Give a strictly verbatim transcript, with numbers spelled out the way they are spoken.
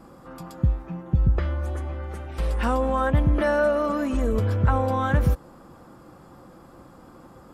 I wanna know you, I wanna